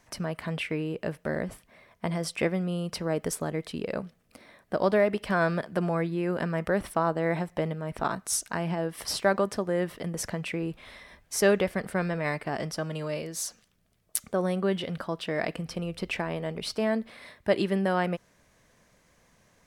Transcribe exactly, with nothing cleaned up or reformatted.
to my country of birth and has driven me to write this letter to you. The older I become, the more you and my birth father have been in my thoughts. I have struggled to live in this country so different from America in so many ways. The language and culture I continue to try and understand, but even though I may